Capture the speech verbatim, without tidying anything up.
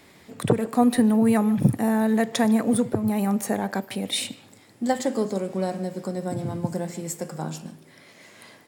które kontynuują leczenie uzupełniające raka piersi. Dlaczego to regularne wykonywanie mammografii jest tak ważne?